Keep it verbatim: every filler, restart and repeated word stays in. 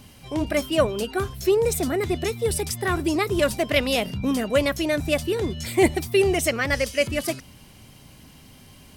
Un precio único, fin de semana de precios extraordinarios de Premier. Una buena financiación, fin de semana de precios extraordinarios.